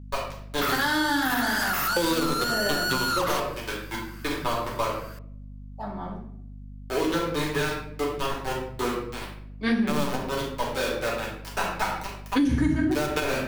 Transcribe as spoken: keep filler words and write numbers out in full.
Tamam. Ocak boyunca dört tane kontrol. Hemen onların kapı evlerine.